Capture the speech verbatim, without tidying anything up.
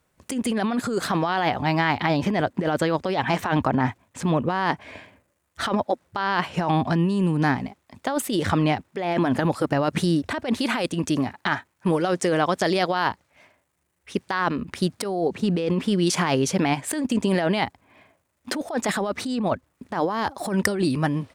จริงๆแล้วมันคือคำว่าอะไรอ่ะง่ายๆอ่ะอย่างเช่นเดี๋ยวเราเดี๋ยวเราจะยกตัวอย่างให้ฟังก่อนนะสมมติว่าคำว่าโอปป้าฮยองออนนี่นูนาเนี่ยเจ้าสี่คำเนี้ยแปลเหมือนกันหมดคือแปลว่าพี่ถ้าเป็นที่ไทยจริงๆอ่ะอ่ะสมมติเราเจอเราก็จะเรียกว่าพี่ตั้มพี่โจพี่เบนซ์พี่วิชัยใช่ไหมซึ่งจริงๆแล้วเนี่ยทุกคนจะคำว่าพี่หมดแต่ว่าคนเกาหลีมัน